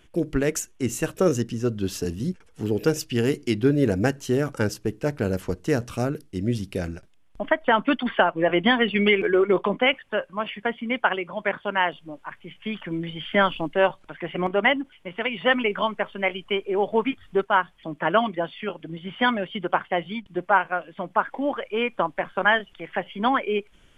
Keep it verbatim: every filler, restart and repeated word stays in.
complexe et certains épisodes de sa vie vous ont inspiré et donné la matière à un spectacle à la fois théâtral et musical. En fait, c'est un peu tout ça. Vous avez bien résumé le, le contexte. Moi, je suis fascinée par les grands personnages, bon, artistiques, musiciens, chanteurs, parce que c'est mon domaine. Mais c'est vrai que j'aime les grandes personnalités. Et Horowitz, de par son talent, bien sûr, de musicien, mais aussi de par sa vie, de par son parcours, est un personnage qui est fascinant. Et